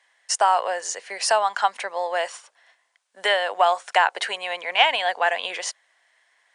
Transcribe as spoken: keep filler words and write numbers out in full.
thought was, if you're so uncomfortable with the wealth gap between you and your nanny, like, why don't you just